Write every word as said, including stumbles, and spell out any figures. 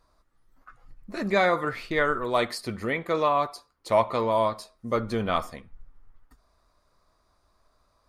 That guy over here likes to drink a lot, talk a lot, but do nothing.